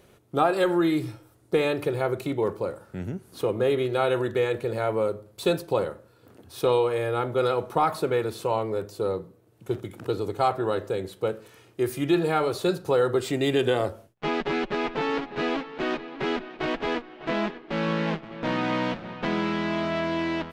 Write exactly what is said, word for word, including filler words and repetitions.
Not every band can have a keyboard player. Mm-hmm. So maybe not every band can have a synth player. So, and I'm going to approximate a song that's, uh, because of the copyright things, but if you didn't have a synth player, but you needed a